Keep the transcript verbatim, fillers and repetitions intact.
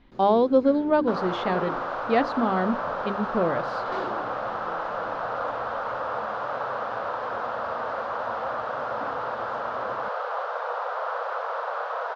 All the little Ruggleses shouted, "Yes, marm," in chorus.